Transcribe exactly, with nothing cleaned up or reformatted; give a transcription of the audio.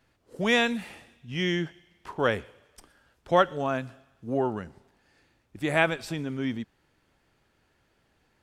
When you pray. Part one, War Room. If you haven't seen the movie,